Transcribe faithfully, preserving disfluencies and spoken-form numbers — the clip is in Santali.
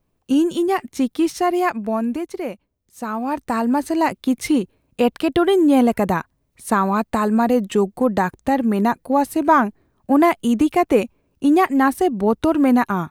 ᱤᱧ ᱤᱧᱟᱹᱜ ᱪᱤᱠᱤᱛᱥᱟ ᱨᱮᱭᱟᱜ ᱵᱚᱱᱫᱮᱡ ᱨᱮ ᱥᱟᱶᱟᱨ ᱛᱟᱞᱢᱟ ᱥᱟᱞᱟᱜ ᱠᱤᱪᱷᱤ ᱮᱴᱠᱮᱴᱚᱲᱮᱧ ᱧᱮᱞ ᱟᱠᱟᱫᱟ ᱾ ᱥᱟᱶᱟᱨ ᱛᱟᱞᱢᱟ ᱨᱮ ᱡᱳᱜᱽᱜᱚ ᱰᱟᱠᱛᱟᱨ ᱢᱮᱱᱟᱜ ᱠᱚᱣᱟ ᱥᱮ ᱵᱟᱝ ᱚᱱᱟ ᱤᱫᱤ ᱠᱟᱛᱮ ᱤᱧᱟᱹᱜ ᱱᱟᱥᱮ ᱵᱚᱛᱚᱨ ᱢᱮᱱᱟᱜᱼᱟ ᱾